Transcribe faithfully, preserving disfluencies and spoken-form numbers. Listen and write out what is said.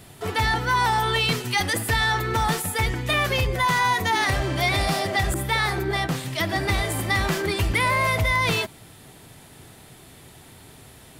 Доволим, когда само се tebi nadam, gde da stanem, kada ne znam ni gde da idem.